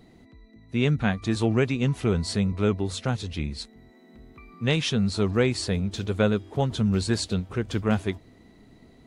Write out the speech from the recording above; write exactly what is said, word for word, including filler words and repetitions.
The impact is already influencing global strategies. Nations are racing to develop quantum-resistant cryptographic